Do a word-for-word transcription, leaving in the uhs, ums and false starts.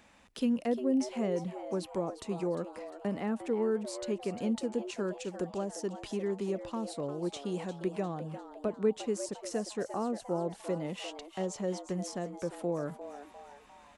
King Edwin's head was brought to York, and afterwards taken into the church of the blessed Peter the Apostle, which he had begun, but which his successor Oswald finished, as has been said before.